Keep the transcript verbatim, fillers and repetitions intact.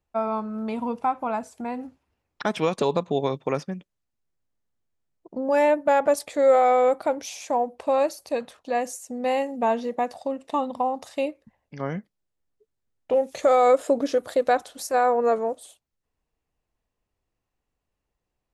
Euh, mes repas pour la semaine. Ah, tu vois, tes repas pour, euh, pour la semaine? Ouais, bah parce que euh, comme je suis en poste toute la semaine, bah j'ai pas trop le temps de rentrer. Ouais. Donc euh, faut que je prépare tout ça en avance.